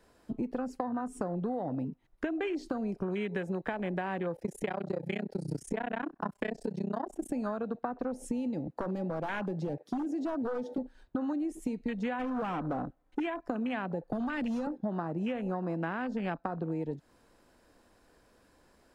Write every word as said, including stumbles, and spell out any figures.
e transformação do homem. Também estão incluídas no calendário oficial de eventos do Ceará a festa de Nossa Senhora do Patrocínio, comemorada dia quinze de agosto no município de Aiuaba. E a caminhada com Maria, Romaria em homenagem à padroeira de